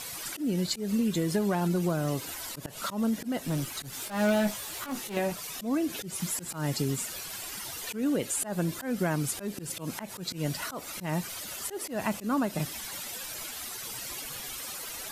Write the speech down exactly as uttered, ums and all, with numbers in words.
community of leaders around the world with a common commitment to fairer, healthier, more inclusive societies. Through its seven programs focused on equity and healthcare, socioeconomic